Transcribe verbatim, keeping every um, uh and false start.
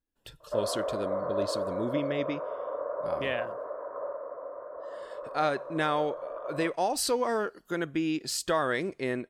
to closer to the release of the movie, maybe. Um, yeah. Uh, now, they also are going to be starring in